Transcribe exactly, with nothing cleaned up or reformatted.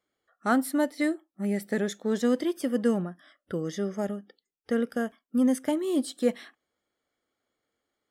Ан, смотрю, моя старушка уже у третьего дома, тоже у ворот. Только не на скамеечке,